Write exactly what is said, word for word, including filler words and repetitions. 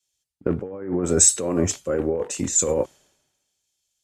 The boy was astonished by what he saw.